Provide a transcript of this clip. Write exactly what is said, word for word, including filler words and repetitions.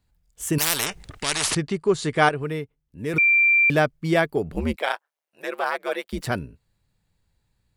सिन्हाले परिस्थितिको सिकार हुने निर्दोष महिला पियाको भूमिका निर्वाह गरेकी छन्।